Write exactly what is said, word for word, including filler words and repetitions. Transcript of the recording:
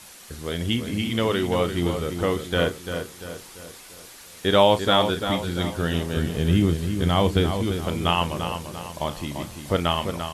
And he, he, you know what he was? He was a coach that it all sounded peaches and cream, and, and he was, and I would say he was phenomenal on T V. Phenomenal.